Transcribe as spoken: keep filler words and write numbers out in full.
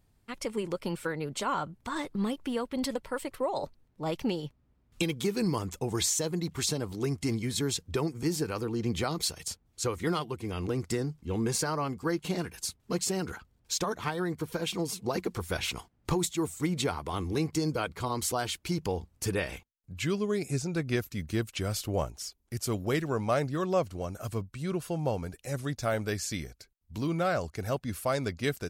Actively looking for a new job, but might be open to the perfect role, like me. In a given month, over seventy percent of LinkedIn users don't visit other leading job sites. So if you're not looking on LinkedIn, you'll miss out on great candidates like Sandra. Start hiring professionals like a professional. Post your free job on linkedin dot com slash people today. Jewelry isn't a gift you give just once. It's a way to remind your loved one of a beautiful moment every time they see it. Blue Nile can help you find the gift that